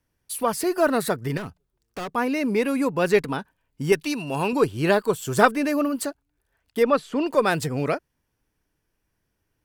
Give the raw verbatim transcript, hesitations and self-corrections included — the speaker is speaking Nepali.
श्वासै गर्न सक्दिनँ। तपाईँले मेरो यो बजेटमा यति महँगो हिराको सुझाउ दिँदै हुनुहुन्छ? के म सुनको मान्छे हुँ र?